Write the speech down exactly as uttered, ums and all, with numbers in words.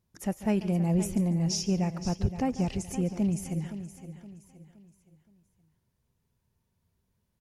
Bultzatzaileen abizenen hasierak batuta jarri zieten izena.